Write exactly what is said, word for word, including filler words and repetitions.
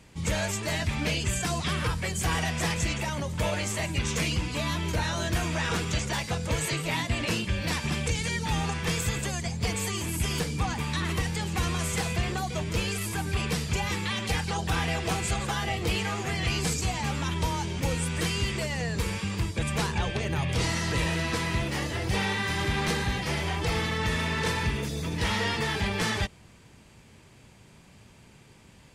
Just left me, so I hop inside a taxi down on forty-second Street. Yeah, I'm plowing around just like a pussycat in heat. I didn't want a piece of the N C C, but I had to find myself another piece of me. Yeah, I got nobody wants somebody need a release. Yeah, my heart was bleeding. That's why I went up in bed.